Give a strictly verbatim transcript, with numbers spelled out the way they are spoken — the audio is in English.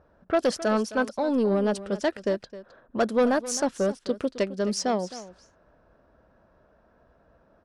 Protestants not only were not protected, but were not suffered to protect themselves.